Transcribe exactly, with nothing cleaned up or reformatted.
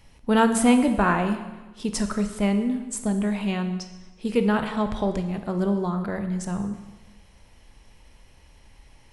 When on saying goodbye, he took her thin, slender hand, he could not help holding it a little longer in his own.